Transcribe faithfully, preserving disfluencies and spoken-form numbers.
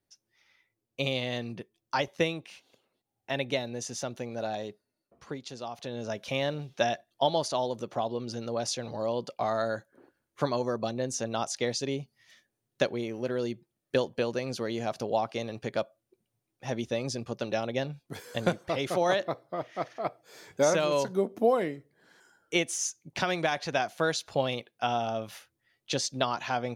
And I think, and again, this is something that I preach as often as I can, that almost all of the problems in the Western world are from overabundance and not scarcity, that we literally built buildings where you have to walk in and pick up heavy things and put them down again and you pay for it. that's, so that's a good point. It's coming back to that first point of just not having